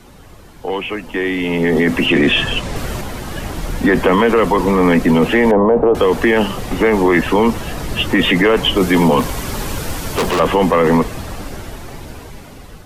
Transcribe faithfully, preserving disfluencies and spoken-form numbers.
όσο και οι επιχειρήσεις. Γιατί τα μέτρα που έχουν ανακοινωθεί είναι μέτρα τα οποία δεν βοηθούν στη συγκράτηση των τιμών. Το πλαφόν παραδείγματος.